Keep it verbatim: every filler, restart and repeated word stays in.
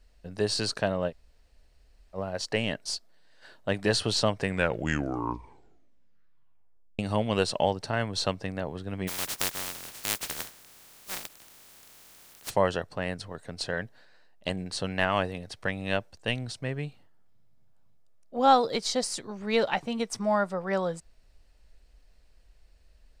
this is kind of like The Last Dance. Like, this was something that we were being home with us all the time, was something that was going to be much bigger as far as our plans were concerned. And so now I think it's bringing up things, maybe. Well, it's just real. I think it's more of a realization.